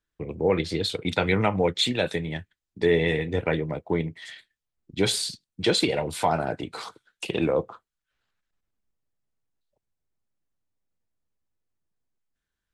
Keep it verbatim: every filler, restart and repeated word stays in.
los bolis y eso. Y también una mochila tenía de, de Rayo McQueen. Yo, s- yo sí era un fanático. Qué loco.